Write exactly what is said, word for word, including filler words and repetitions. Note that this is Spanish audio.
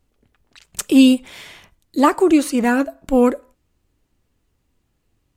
Y la curiosidad por